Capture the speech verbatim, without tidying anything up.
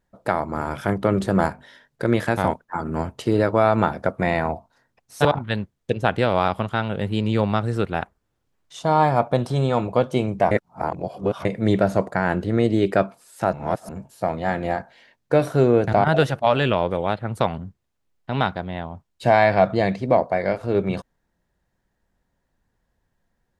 กล่าวมาข้างต้นใช่ไหมก็มีแค่สองอครับย่างเนาะที่เรียกว่าหมากับแมวซึ่ง ว่ามันเป็นเป็นสัตว์ที่แบบว่าค่อนข้างเป็นที่นิยมมากที่สุดแหละใช่ครับเป็นที่นิยมก็จริงแต่อ่าผมเคยมีประสบการณ์ที่ไม่ดีกับสัตว์สองสองอย่างเนี้ยก็คือตอนอ่าโดยเฉพาะเลยเหรอแบบว่าทั้งสองทั้งหมากับแมวใช่ครับอย่างที่บอกไปก็คือมี